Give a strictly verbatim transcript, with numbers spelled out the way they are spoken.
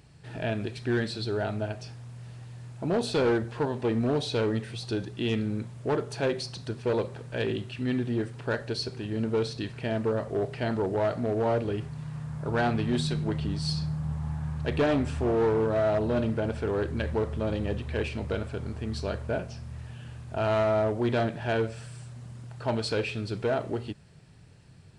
and experiences around that. I'm also probably more so interested in what it takes to develop a community of practice at the University of Canberra, or Canberra more widely, around the use of wikis, again for uh, learning benefit or network learning, educational benefit and things like that. Uh, we don't have conversations about wikis